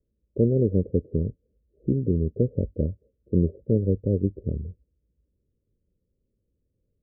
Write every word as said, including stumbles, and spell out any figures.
Pendant les entretiens, Field ne cacha pas qu'il ne se tiendrait pas Wickman.